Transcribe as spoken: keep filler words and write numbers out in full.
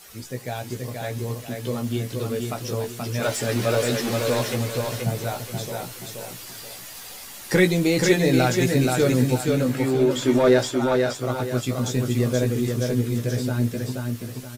distecati, proteggo tutto l'ambiente dove faccio generazione di valore aggiunto e casa. Credo invece nella definizione un pochino più, se vuoi, se vuoi, però che poi ci consente di avere delle discussioni più interessanti.